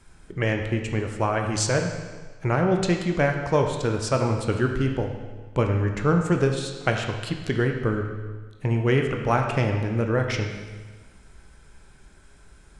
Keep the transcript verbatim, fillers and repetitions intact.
Man, teach me to fly, he said, and I will take you back close to the settlements of your people. But in return for this, I shall keep the great bird. And he waved a black hand in the direction.